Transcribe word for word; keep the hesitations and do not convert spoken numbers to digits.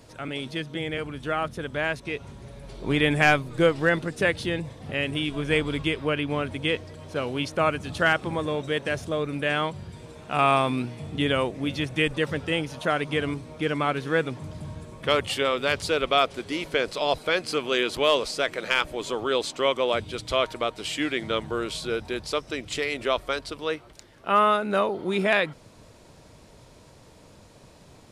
I mean, just being able to drive to the basket. We didn't have good rim protection, and he was able to get what he wanted to get. So we started to trap him a little bit. That slowed him down. Um, you know, we just did different things to try to get him get him out his rhythm. Coach, uh, that said about the defense offensively as well, the second half was a real struggle. I just talked about the shooting numbers. Uh, did something change offensively? Uh, no, we had